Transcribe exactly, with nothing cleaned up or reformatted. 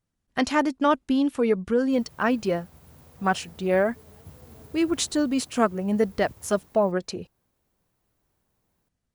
And had it not been for your brilliant idea, muttered Deer, we would still be struggling in the depths of poverty.